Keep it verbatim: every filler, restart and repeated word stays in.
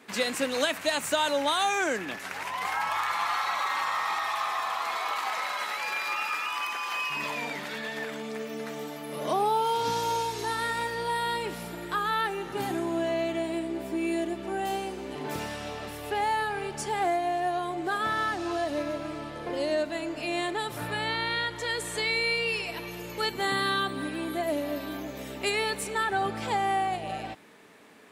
Jensen left outside alone. All my life I've been waiting for you to bring a fairy tale my way, living in a fantasy without meaning. It's not okay.